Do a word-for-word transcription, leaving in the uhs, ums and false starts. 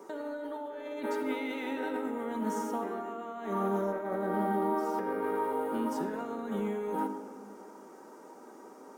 Until you